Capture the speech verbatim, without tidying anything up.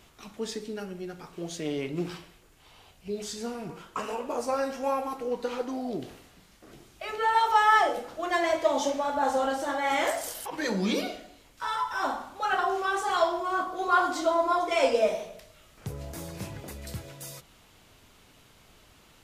Après, c'est qui n'a arrivé n'a pas conseillé nous. Bon, c'est ça. Alors, le bazar, il faut avoir trop tard. Et voilà, on a l'intention de faire le bazar de sa mère. Ah, ben oui. Ah, ah, moi, là, on m'a ça, on m'a dit, on m'a dit,